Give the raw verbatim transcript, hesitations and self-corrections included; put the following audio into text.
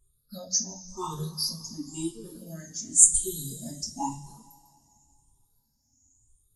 Cultural products include mandarin oranges, tea, and tobacco.